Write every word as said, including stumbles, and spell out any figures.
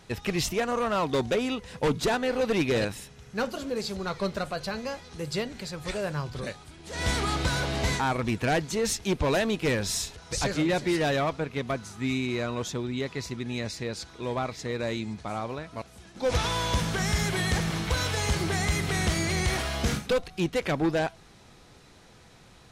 Cristiano Ronaldo, Bale o James Rodríguez. Nosaltres mereixem una contrapatxanga de gent que se'n fora de nosaltres. Arbitratges i polèmiques. Aquí ja pilla jo perquè vaig dir en el seu dia que si venia a ser el Barça era imparable. Tot i té cabuda